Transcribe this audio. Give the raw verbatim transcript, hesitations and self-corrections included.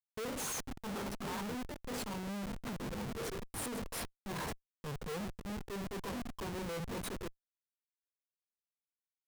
es aproximadamente que son seis. Ok. Un tiempo como de ocho.